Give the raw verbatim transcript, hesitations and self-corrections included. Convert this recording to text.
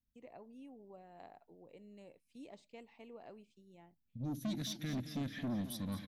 كتير قوي و... وان في اشكال حلوة قوي فيه يعني. هو في اشكال كثير حلوه بصراحه.